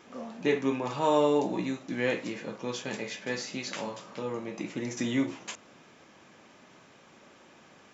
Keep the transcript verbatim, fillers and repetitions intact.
late bloomer, how would you react if a close friend express his or her romantic feelings to you?